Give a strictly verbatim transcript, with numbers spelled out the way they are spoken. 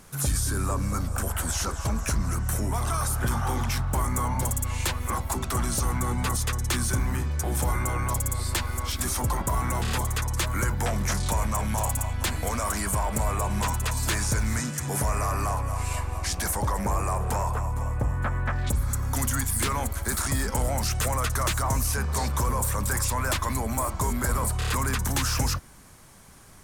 Si c'est la même pour tous, j'attends que tu me le prouves. Les banques du Panama, la coke dans les ananas. Tes ennemis au Valhalla, j'défends comme Alaba. Les banques du Panama, on arrive arme à la main. Tes ennemis au Valhalla, j'défends comme Alaba. Conduite violente, étrier orange, prends la K quarante-sept en call off. L'index en l'air comme Nurmagomedov. Dans les bouchons,